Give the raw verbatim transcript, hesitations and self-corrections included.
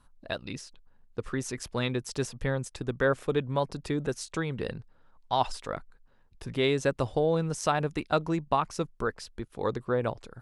at least. The priest explained its disappearance to the barefooted multitude that streamed in, awestruck, to gaze at the hole in the side of the ugly box of bricks before the great altar.